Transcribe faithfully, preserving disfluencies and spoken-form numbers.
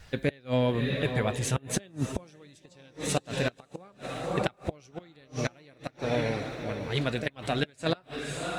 epe edo epe bat izan zen, Postboy disketxearen zataterakoa, eta Postboyren garai hartako, bueno, hainbat eta hainbat talde bezala,